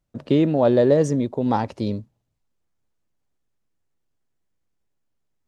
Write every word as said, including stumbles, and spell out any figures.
جيم ولا لازم يكون معاك تيم؟